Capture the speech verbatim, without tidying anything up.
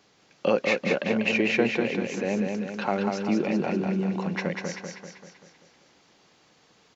urged the administration to exempt current steel and aluminium contracts.